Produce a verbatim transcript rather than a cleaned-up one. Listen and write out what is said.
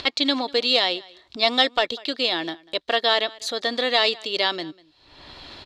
എല്ലാറ്റിനുമുപരിയായി ഞങ്ങൾ പഠിക്കുകയാണ് എപ്രകാരം സ്വതന്ത്രരായി തീരാമെന്ന്.